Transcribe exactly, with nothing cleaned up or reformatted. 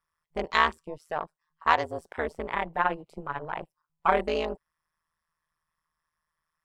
then ask yourself, how does this person add value to my life? Are they